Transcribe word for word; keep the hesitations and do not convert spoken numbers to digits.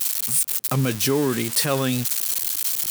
a majority telling